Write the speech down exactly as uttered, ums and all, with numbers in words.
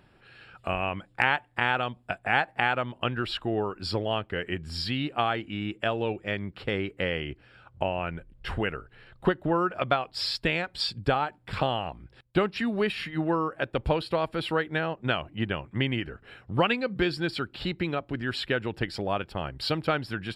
Um, at Adam at Adam underscore Zielonka. It's Z I E L O N K A on Twitter. Quick word about stamps dot com. Don't you wish you were at the post office right now? No, you don't. Me neither. Running a business or keeping up with your schedule takes a lot of time. Sometimes there just